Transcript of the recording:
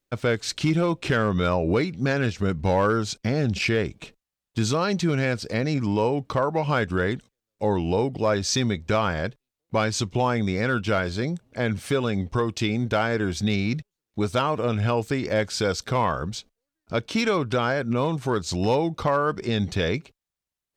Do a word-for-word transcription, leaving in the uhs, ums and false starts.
F X Keto Caramel Weight Management Bars and Shake. Designed to enhance any low-carbohydrate or low-glycemic diet by supplying the energizing and filling protein dieters need without unhealthy excess carbs, a keto diet known for its low-carb intake,